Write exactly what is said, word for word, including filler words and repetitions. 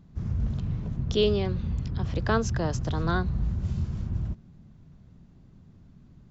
кения африканская страна